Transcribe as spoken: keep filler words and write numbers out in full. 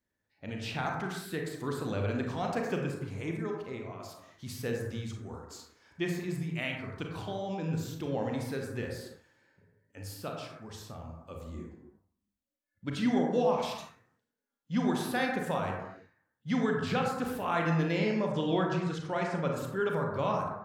And in chapter six, verse eleven, in the context of this behavioral chaos, he says these words. This is the anchor, the calm in the storm. And he says this, and such were some of you. But you were washed, you were sanctified, you were justified in the name of the Lord Jesus Christ and by the Spirit of our God.